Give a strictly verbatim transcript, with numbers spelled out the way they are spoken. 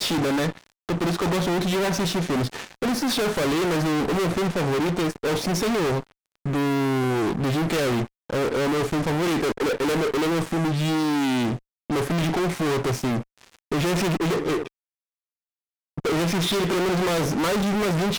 tida, né? Então por isso que eu gosto muito de assistir filmes. Eu não sei se já falei, mas o, o meu filme favorito é o Sim Senhor, do, do Jim Carrey. É, é o meu filme favorito. Ele, ele, é, meu, ele é meu filme de... meu filme de conforto, assim. Eu já assisti, eu já, eu, eu já assisti ele pelo menos umas, mais de umas vinte